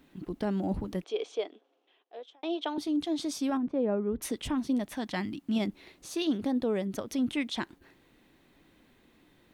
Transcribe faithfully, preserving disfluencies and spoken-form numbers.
不断模糊的界限。而传艺中心正是希望借由如此创新的策展理念，吸引更多人走进剧场。